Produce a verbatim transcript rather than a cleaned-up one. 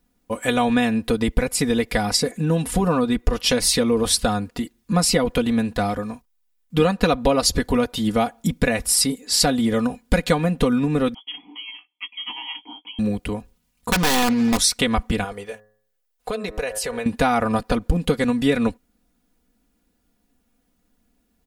e l'aumento dei prezzi delle case non furono dei processi a loro stanti, ma si autoalimentarono. Durante la bolla speculativa i prezzi salirono perché aumentò il numero di mutuo, come uno schema a piramide. Quando i prezzi aumentarono a tal punto che non vi erano